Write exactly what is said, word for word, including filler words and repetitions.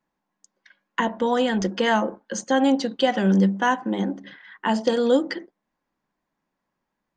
A boy and a girl standing together on the pavement as they look